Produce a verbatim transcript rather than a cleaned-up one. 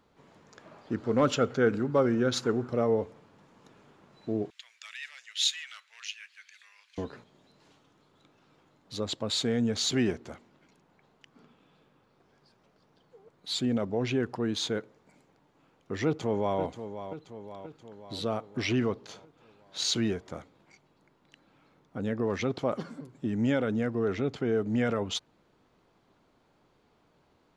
I punoća te ljubavi jeste upravo u tom darivanju Sina Božjeg jedinorodnog za spasenje svijeta. Sina Božjeg koji se žrtvovao za život svijeta. A njegova žrtva i mjera njegove žrtve je mjera u